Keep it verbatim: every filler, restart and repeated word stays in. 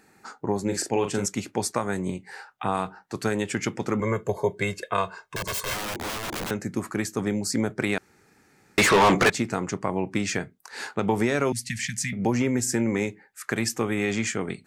rôznych spoločenských postavení. A toto je niečo, čo potrebujeme pochopiť a túto svoju identitu v Kristovi musíme prijať. Rýchlo vám prečítam, čo Pavol píše. Lebo vierou ste všetci Božími synmi v Kristovi Ježišovi.